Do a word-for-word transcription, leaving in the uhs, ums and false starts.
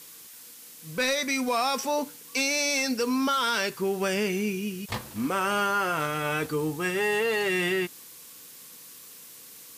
Baby waffle in the microwave. Microwave.